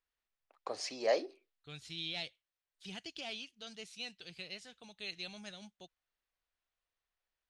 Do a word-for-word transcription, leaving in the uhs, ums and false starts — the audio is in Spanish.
¿Con C I? Con C I. Fíjate que ahí donde siento, es que eso es como que, digamos, me da un poco